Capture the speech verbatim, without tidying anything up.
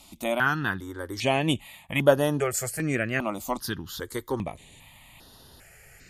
di Teheran, Ali Larijani, ribadendo il sostegno iraniano alle forze russe che combattono.